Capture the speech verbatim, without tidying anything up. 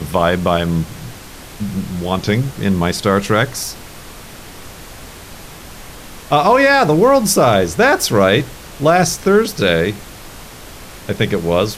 vibe I'm wanting in my Star Treks. Uh, oh yeah, the world size. That's right. Last Thursday, I think it was,